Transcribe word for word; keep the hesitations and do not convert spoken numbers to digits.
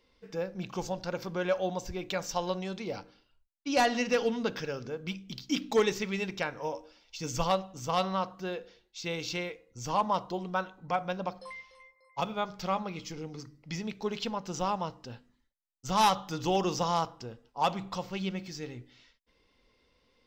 Mikrofon tarafı böyle olması gereken sallanıyordu ya. Bir yerleri de onun da kırıldı. Bir ilk, ilk gole sevinirken o işte Zaha, Zaha'nın attığı şey şey Zaha mı attı oğlum, ben, ben ben de bak abi ben travma geçiriyorum. Bizim ilk golü kim attı? Zaha mı attı? Zaha attı, doğru, Zaha attı. Abi kafayı yemek üzereyim.